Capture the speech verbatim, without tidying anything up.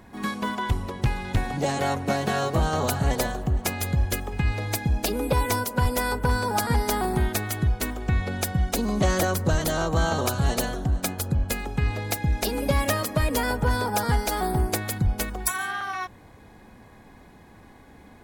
da rabbana ba wahala, inda rabbana ba wahala, inda rabbana ba wahala, inda rabbana ba wahala.